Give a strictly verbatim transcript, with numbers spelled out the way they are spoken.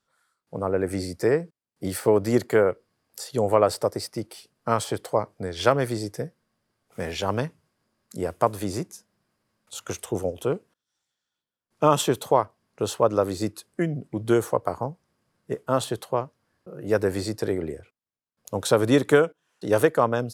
on allait les visiter. Il faut dire que si on voit la statistique, un sur trois n'est jamais visité, mais jamais. Il n'y a pas de visite, ce que je trouve honteux. Un sur trois reçoit de la visite une ou deux fois par an, et un sur trois, il y a des visites régulières. Donc ça veut dire qu'il y avait quand même